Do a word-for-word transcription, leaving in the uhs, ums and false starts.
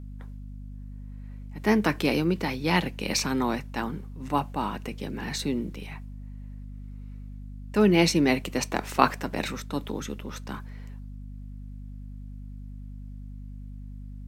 Ja tämän takia ei ole mitään järkeä sanoa, että on vapaa tekemään syntiä. Toinen esimerkki tästä fakta versus totuusjutusta